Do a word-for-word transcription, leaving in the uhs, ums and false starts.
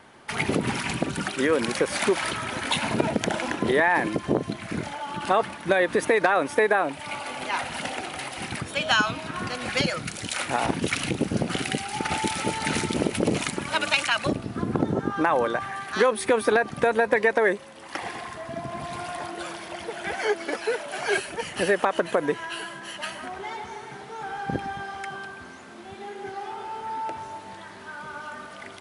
Yun, it's a scoop. Yan. Up. No, you have to stay down. Stay down. Yeah. Stay down. Then you bail. Ah. Dapat tayong tabo? Na, wala. Jobs, comes to let, don't let her get away. Kasi papadpad eh.